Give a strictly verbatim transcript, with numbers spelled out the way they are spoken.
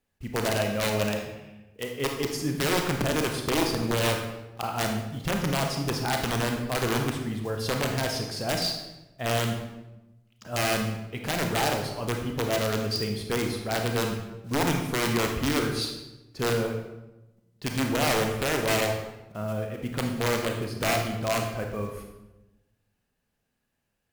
people that I know, and I, it, it's a very competitive space, and where um, you tend to not see this happen in other industries where someone has success and um, it kind of rattles other people that are in the same space, rather than rooting for your peers to to do well and fare well. Uh, it becomes more of like this dog-eat-dog type of